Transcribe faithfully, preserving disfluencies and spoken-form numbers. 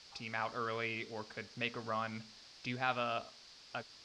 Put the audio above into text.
team out early or could make a run. Do you have a, a